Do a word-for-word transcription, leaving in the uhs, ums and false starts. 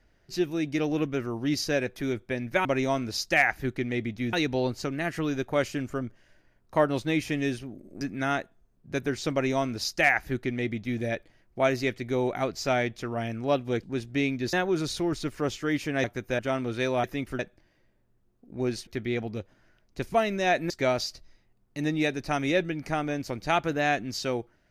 get a little bit of a reset to have been somebody on the staff who can maybe do valuable. And so naturally the question from Cardinals Nation is, is it not that there's somebody on the staff who can maybe do that? Why does he have to go outside to Ryan Ludwig? Was being just that was a source of frustration. I think that, that John Mozeliak, I think for that was to be able to to find that and discussed. And then you had the Tommy Edman comments on top of that, and so